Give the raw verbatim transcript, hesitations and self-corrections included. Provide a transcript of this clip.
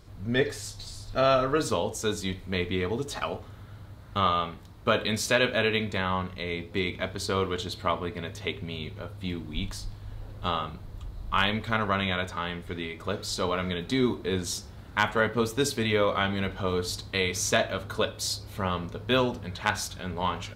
mixed uh, results, as you may be able to tell. Um, but instead of editing down a big episode, which is probably going to take me a few weeks, um, I'm kind of running out of time for the eclipse. So what I'm going to do is, after I post this video, I'm going to post a set of clips from the build and test and launch